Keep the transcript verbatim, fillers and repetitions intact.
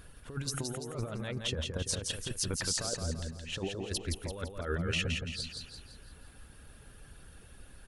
For it is the law of our nature that such fits of excitement shall always be followed by remissions.